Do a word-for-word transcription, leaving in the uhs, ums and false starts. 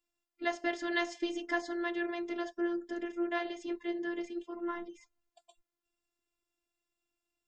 Las personas físicas son mayormente los productores rurales y emprendedores informales.